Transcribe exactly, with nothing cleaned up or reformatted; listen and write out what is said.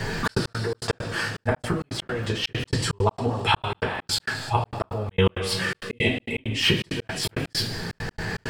That's really starting to shift into a lot more pop ads, pop mailers, and, and shift to that space.